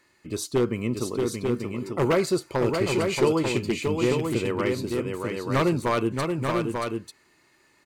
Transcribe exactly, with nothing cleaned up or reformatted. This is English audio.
Disturbing interlude. Disturbing interlude. A racist politician a racist surely should be condemned for their racism, not invited, not invited.